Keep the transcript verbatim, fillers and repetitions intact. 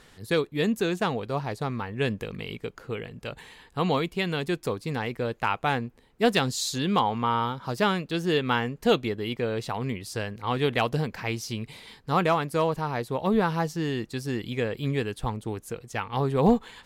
所以原则上我都还算蛮认得每一个客人的。然后某一天呢，就走进来一个打扮要讲时髦吗？好像就是蛮特别的一个小女生，然后就聊得很开心。然后聊完之后，她还说：“哦，原来她是就是一个音乐的创作者。”这样，然后就哦，